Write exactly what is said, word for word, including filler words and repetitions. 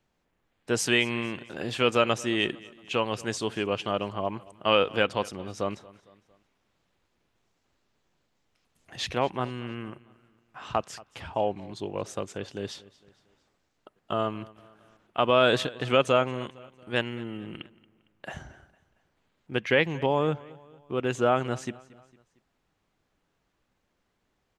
Deswegen, ich würde sagen, dass die Genres nicht so viel Überschneidung haben. Aber wäre trotzdem interessant. Ich glaube, man hat kaum sowas tatsächlich. Ähm, aber ich, ich würde sagen, wenn mit Dragon Ball würde ich sagen, dass die